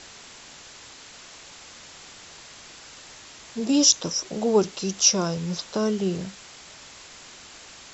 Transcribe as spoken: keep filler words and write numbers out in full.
биштов горький чай на столе